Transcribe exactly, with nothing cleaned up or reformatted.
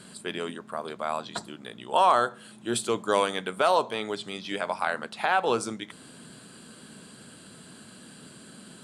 this video you're probably a biology student, and you are, you're still growing and developing, which means you have a higher metabolism because